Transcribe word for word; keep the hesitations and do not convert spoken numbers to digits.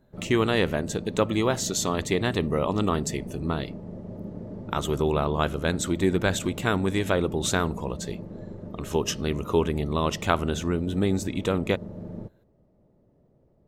Q and A event at the W S Society in Edinburgh on the nineteenth of May. As with all our live events, we do the best we can with the available sound quality. Unfortunately, recording in large cavernous rooms means that you don't get